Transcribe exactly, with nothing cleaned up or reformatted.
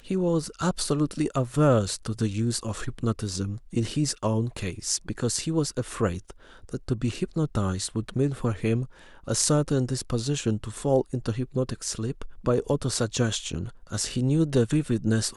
He was absolutely averse to the use of hypnotism in his own case because he was afraid that to be hypnotized would mean for him a certain disposition to fall into hypnotic sleep by autosuggestion, as he knew the vividness